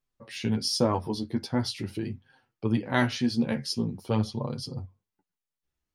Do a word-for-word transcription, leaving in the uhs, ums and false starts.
eruption itself was a catastrophe, but the ash is an excellent fertilizer.